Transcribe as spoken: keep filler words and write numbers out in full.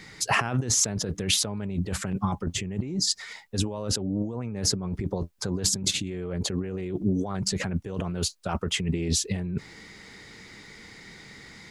have this sense that there's so many different opportunities, as well as a willingness among people to listen to you and to really want to kind of build on those opportunities. And